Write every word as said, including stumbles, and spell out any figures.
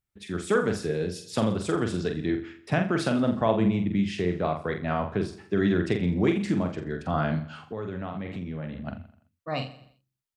your services, some of the services that you do, ten percent of them probably need to be shaved off right now because they're either taking way too much of your time or they're not making you any money. Right.